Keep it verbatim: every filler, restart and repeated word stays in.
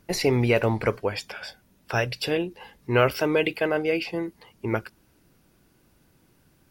Se enviaron propuestas: Fairchild, North American Aviation y McDonnell.